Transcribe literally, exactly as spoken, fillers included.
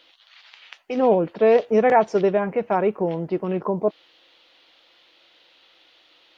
Inoltre, il ragazzo deve anche fare i conti con il comportamento